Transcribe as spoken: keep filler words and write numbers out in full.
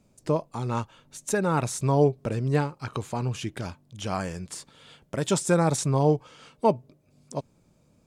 To a na scenár snov pre mňa ako fanúšika Giants. Prečo scenár snov? No,